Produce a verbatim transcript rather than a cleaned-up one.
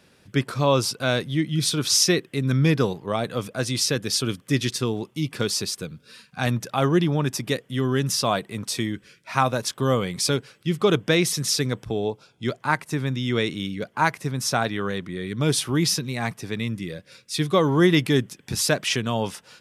because uh, you, you sort of sit in the middle, right, of, as you said, this sort of digital ecosystem. And I really wanted to get your insight into how that's growing. So you've got a base in Singapore, you're active in the U A E, you're active in Saudi Arabia, you're most recently active in India. So you've got a really good perception of